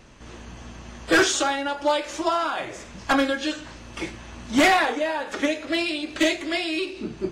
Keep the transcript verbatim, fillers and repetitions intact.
They're signing up like flies. I mean, they're just, yeah, yeah, pick me, pick me.